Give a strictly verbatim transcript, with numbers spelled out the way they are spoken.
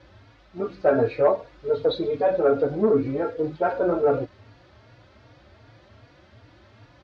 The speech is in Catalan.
No obstant això, les facilitats de la tecnologia contrasten amb la realitat.